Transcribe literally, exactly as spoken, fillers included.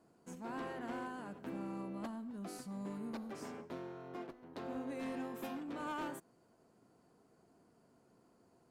Vai acalma meus sonhos, viram fumaça.